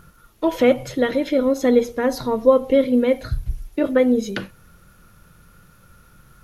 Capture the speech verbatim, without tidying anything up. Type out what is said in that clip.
En fait, la référence à l'espace renvoie au périmètre urbanisé.